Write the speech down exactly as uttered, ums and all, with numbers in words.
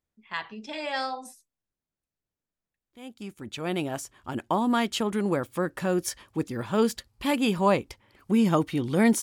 Happy tales. Thank you for joining us on All My Children Wear Fur Coats with your host, Peggy Hoyt. We hope you learned